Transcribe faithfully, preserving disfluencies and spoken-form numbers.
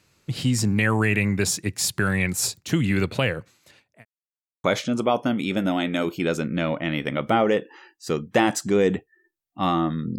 he's narrating this experience to you, the player. Questions about them, even though I know he doesn't know anything about it. So that's good. Um,